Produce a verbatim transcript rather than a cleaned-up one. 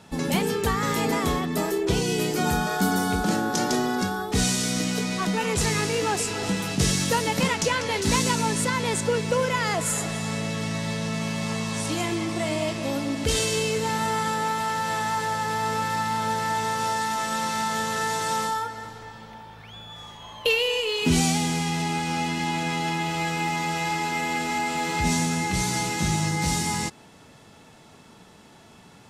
Ven, baila conmigo. Acuérdense, amigos, donde quiera que anden, Nelia González Culturas. Siempre contigo.